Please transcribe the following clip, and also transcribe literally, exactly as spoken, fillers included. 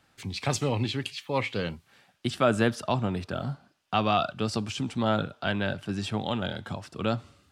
Ich kann es mir auch nicht wirklich vorstellen. Ich war selbst auch noch nicht da, aber du hast doch bestimmt schon mal eine Versicherung online gekauft, oder?